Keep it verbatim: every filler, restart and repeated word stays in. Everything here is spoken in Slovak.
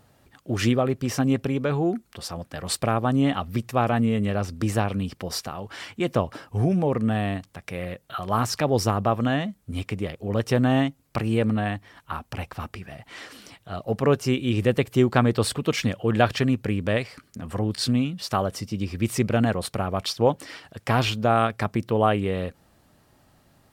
Užívali písanie príbehu, to samotné rozprávanie a vytváranie neraz bizarných postav. Je to humorné, také láskavo zábavné, niekedy aj uletené, príjemné a prekvapivé. Oproti ich detektívkam je to skutočne odľahčený príbeh, vrúcný, stále cítiť ich vycibrené rozprávačstvo. Každá kapitola je